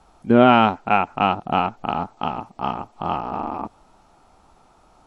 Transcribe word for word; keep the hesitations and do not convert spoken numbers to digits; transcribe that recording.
Ah, ah, ah, ah, ah, ah, ah, ah.